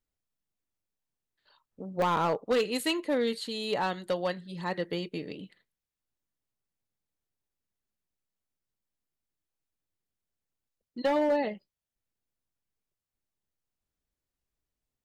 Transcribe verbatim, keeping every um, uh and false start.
Wow. Wait, isn't Karuchi um the one he had a baby with? No way.